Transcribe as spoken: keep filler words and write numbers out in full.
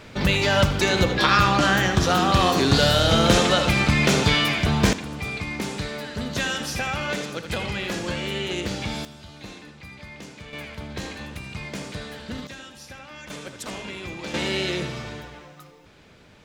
Me up to the power lines of your love. Jump starts, but don't me away. Jump starts, but don't me away.